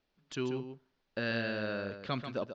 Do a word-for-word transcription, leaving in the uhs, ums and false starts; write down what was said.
to uh, come to the